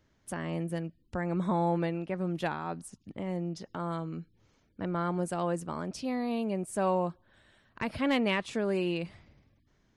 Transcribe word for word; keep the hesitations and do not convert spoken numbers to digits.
signs and bring them home and give them jobs. And um, my mom was always volunteering. And so I kind of naturally